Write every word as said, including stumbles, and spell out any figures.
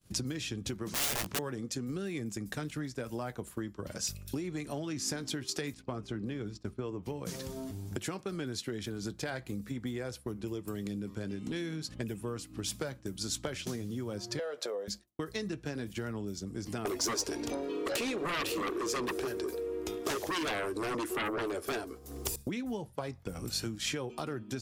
It's a mission to provide reporting to millions in countries that lack a free press, leaving only censored state-sponsored news to fill the void. The Trump administration is attacking P B S for delivering independent news and diverse perspectives, especially in U S territories where independent journalism is non-existent. The key word here is independent, like we are at ninety-four point one F M. We will fight those who show utter dis-